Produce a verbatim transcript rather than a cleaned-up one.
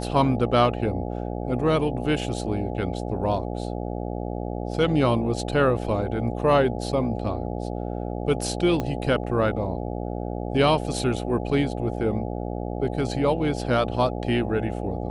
Insects hummed about him and rattled viciously against the rocks. Semyon was terrified and cried sometimes, but still he kept right on. The officers were pleased with him because he always had hot tea ready for them.